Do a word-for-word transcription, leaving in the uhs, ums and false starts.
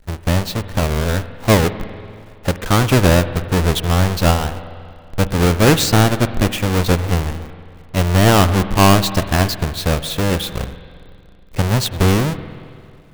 and fancy colorer, Hope, had conjured up before his mind's eye. But the reverse side of the picture was of him, and now he paused to ask himself seriously, can this be?